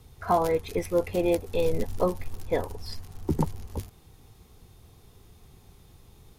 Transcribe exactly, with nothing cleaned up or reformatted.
College is located in Oak Hills.